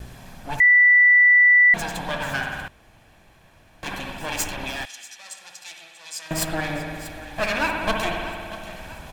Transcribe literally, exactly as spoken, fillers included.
with as to whether or not taking place, can we actually trust what's taking place on screen? And I'm not looking